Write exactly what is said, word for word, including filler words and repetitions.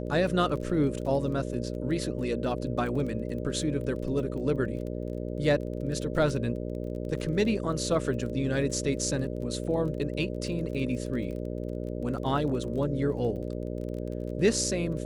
I have not approved all the methods recently adopted by women in pursuit of their political liberty. Yet, Mister President, the Committee on Suffrage of the United States Senate was formed in eighteen eighty-three, when I was one year old. This same